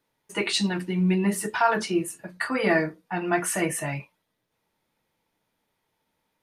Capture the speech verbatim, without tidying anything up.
jurisdiction of the municipalities of Cuyo and Magsaysay.